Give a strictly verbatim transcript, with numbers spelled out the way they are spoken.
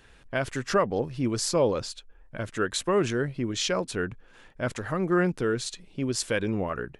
After trouble, he was solaced. After exposure, he was sheltered. After hunger and thirst, he was fed and watered.